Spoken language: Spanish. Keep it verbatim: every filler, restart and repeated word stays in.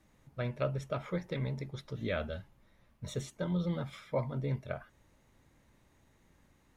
La entrada está fuertemente custodiada. Necesitamos una forma de entrar.